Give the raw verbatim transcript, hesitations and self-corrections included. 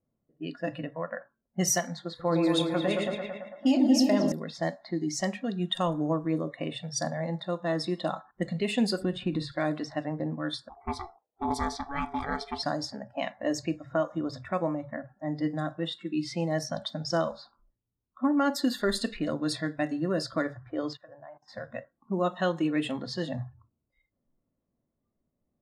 the executive order. His sentence was four years of probation. He and his family were sent to the Central Utah War Relocation Center in Topaz, Utah, the conditions of which he described as having been worse than prison. He was also greatly ostracized in the camp, as people felt he was a troublemaker and did not wish to be seen as such themselves. Korematsu's first appeal was heard by the U S Court of Appeals for the Ninth Circuit, who upheld the original decision.